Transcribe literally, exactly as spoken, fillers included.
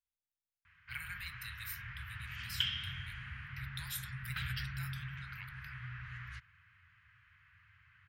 Raramente il defunto veniva messo in tombe, piuttosto veniva gettato in una grotta.